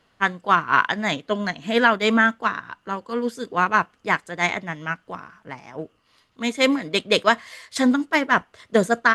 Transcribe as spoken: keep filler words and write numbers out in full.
พันกว่าอะอันไหนตรงไหนให้เราได้มากกว่าเราก็รู้สึกว่าแบบอยากจะได้อันนั้นมากกว่าแล้วไม่ใช่เหมือนเด็กๆว่าฉันต้องไปแบบเดอะสตา